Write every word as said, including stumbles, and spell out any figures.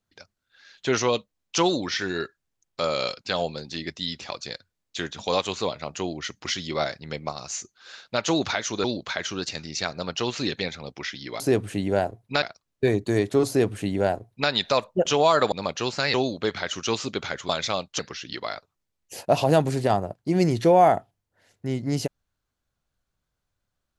的，就是说周五是呃，讲我们这个第一条件，就是活到周四晚上，周五是不是意外，你没骂死。那周五排除的周五排除的前提下，那么周四也变成了不是意外，周四也不是意外了。那对对，周四也不是意外了。那你到周二的晚，那么周三也周五被排除，周四被排除，晚上这不是意外了。呃，好像不是这样的，因为你周二，你你想。